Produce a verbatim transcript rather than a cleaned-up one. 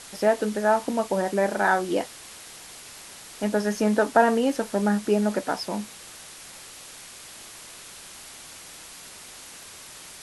O sea, tú empezabas como a cogerle rabia. Entonces siento, para mí eso fue más bien lo que pasó.